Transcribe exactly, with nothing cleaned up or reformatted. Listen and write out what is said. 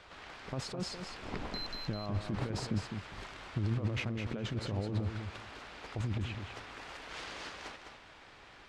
Passt das? Ja, Südwesten. Dann sind wir wahrscheinlich gleich schon zu Hause. Hoffentlich.